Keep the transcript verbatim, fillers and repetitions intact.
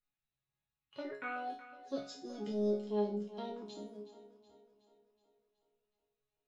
M I, H E B, and N P.